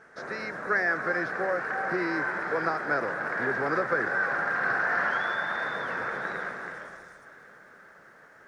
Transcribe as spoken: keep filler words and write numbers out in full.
Steve Graham finished fourth. He will not medal. He was one of the favorites.